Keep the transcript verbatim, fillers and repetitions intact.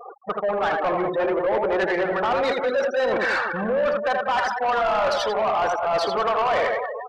Online from New Delhi with all the latest videos. But only if you listen, more setbacks for uh, Subhrata Roy.